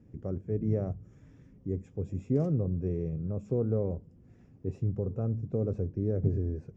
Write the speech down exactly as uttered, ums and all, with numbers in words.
principal feria y exposición, donde no solo es importante todas las actividades que se